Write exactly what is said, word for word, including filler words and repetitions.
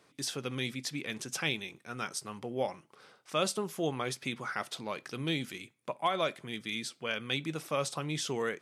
is for the movie to be entertaining, and that's number one. First and foremost, people have to like the movie, but I like movies where maybe the first time you saw it,